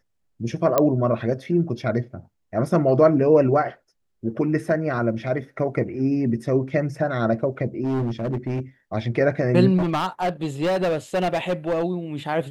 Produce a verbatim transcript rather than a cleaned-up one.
بشوفها لاول مره، حاجات فيه ما كنتش عارفها. يعني مثلا موضوع اللي هو الوقت، وكل ثانيه على مش عارف كوكب ايه بتساوي كام سنه على كوكب ايه ومش عارف ايه، عشان كده كان الناس. فيلم معقد بزيادة بس انا بحبه قوي ومش عارف